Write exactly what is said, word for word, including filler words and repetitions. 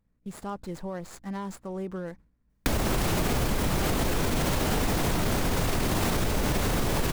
He stopped his horse and asked the laborer,